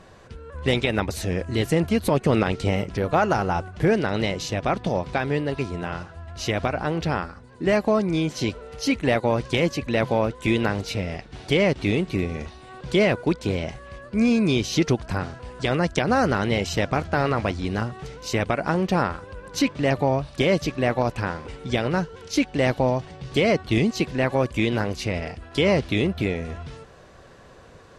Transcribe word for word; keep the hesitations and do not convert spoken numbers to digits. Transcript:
Lenge number two, Lezenti Zokyo Nanken, Joga Lala, Pyo Nangne, Shebar To, Gamun Nangina, Shebar Angcha, Lego Nijik, Jik Lego, Gejik Lego, Du Nangche, Ge Dun Du, Ge Guge, Ni Ni Shijukta, Yana Jana Nane, Shebar Tang Nambayina, Shebar Angcha, Jik Lego, Gejik Lego Tang, Yana Jik Lego, Ge Dun Jik Lego, Du Nangche, Ge Dun Du.